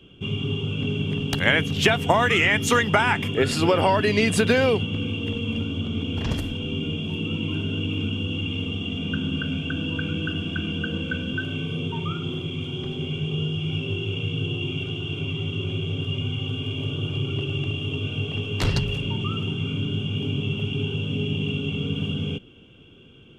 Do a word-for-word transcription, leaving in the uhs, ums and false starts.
And it's Jeff Hardy answering back. This is what Hardy needs to do.